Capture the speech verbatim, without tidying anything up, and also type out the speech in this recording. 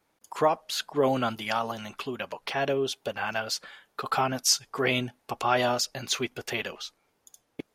Crops grown on the island include avocados, bananas, coconuts, grain, papayas, and sweet potatoes.